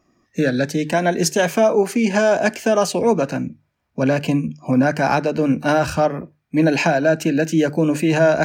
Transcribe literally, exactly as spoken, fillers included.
هي التي كان الاستعفاء فيها أكثر صعوبة، ولكن هناك عدد آخر من الحالات التي يكون فيها